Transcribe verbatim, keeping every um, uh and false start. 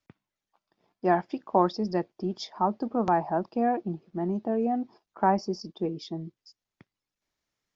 There are free courses that teach how to provide healthcare in humanitarian crisis situations.